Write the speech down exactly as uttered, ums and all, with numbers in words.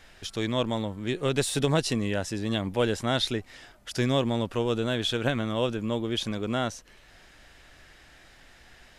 Što i normalno, ovdje su se domaćini, ja se izvinjam, bolje snašli, što i normalno provode najviše vremena ovdje, mnogo više nego nas.